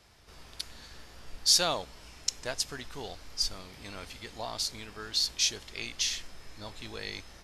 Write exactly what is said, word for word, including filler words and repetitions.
So that's pretty cool. So, you know, if you get lost in the universe, shift H, Milky Way,